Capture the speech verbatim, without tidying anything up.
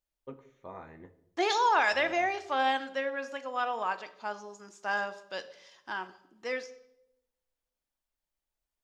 Look fun. They are. They're Yeah. very fun. There was like a lot of logic puzzles and stuff, but um, there's